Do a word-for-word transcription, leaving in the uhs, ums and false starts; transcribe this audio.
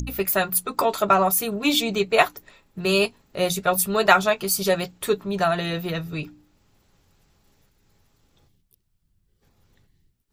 Fait que c'est un petit peu contrebalancé. Oui, j'ai eu des pertes, mais euh, j'ai perdu moins d'argent que si j'avais tout mis dans le V F V.